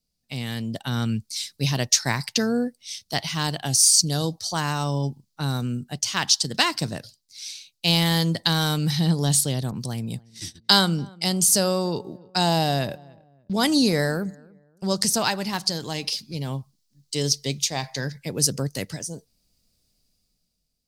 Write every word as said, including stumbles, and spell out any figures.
And um, we had a tractor that had a snow plow um, attached to the back of it. And um, Leslie, I don't blame you. Um, and so uh, one year, well, cause so I would have to like, you know, do this big tractor. It was a birthday present.